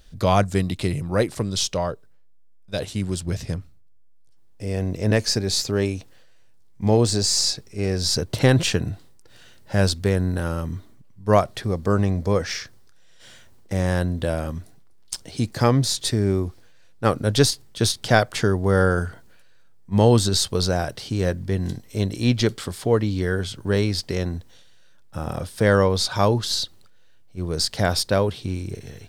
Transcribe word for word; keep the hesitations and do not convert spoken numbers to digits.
God vindicated him right from the start that he was with him. In, in Exodus three, Moses' attention has been um, brought to a burning bush. And um, he comes to, now, now just, just capture where Moses was at. He had been in Egypt for forty years, raised in uh, Pharaoh's house. He was cast out. He